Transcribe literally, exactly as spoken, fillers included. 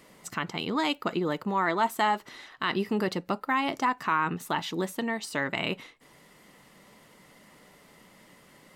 content you like, what you like more or less of, uh, you can go to bookriot dot com slash listener survey.